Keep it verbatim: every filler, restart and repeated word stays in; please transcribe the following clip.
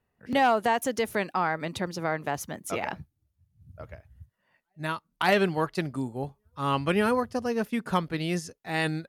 No, that's a different arm in terms of our investments. Okay. Yeah. Okay. Now, I haven't worked in Google, um, but, you know, I worked at like a few companies, and